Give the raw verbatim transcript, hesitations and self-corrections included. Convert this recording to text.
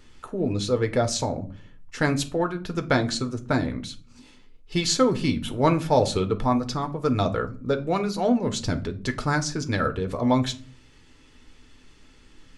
coolness of a Gascon, transported to the banks of the Thames. He so heaps one falsehood upon the top of another that one is almost tempted to class his narrative amongst